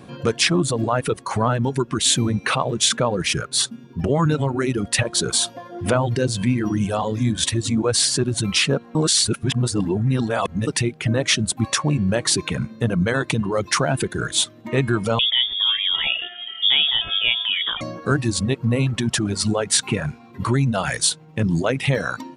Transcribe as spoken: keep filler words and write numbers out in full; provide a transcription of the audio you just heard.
but chose a life of crime over pursuing college scholarships. Born in Laredo, Texas, Valdez Villarreal used his U S citizenship to militate connections between Mexican and American drug traffickers. Edgar Valdez earned his nickname due to his light skin, green eyes, and light hair.